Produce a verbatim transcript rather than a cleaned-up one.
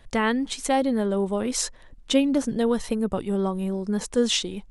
"Dan," she said in a low voice, "Jane doesn't know a thing about your long illness, does she?